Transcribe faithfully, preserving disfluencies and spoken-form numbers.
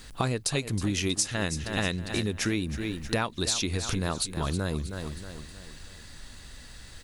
I had taken Brigitte's hand and, in a dream, doubtless she had pronounced my name.